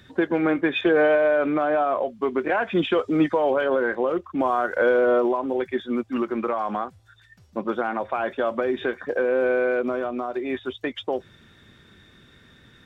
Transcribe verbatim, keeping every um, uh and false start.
Op dit moment is uh, nou ja, op bedrijfsniveau heel erg leuk, maar uh, landelijk is het natuurlijk een drama. Want we zijn al vijf jaar bezig uh, nou ja, naar de eerste stikstof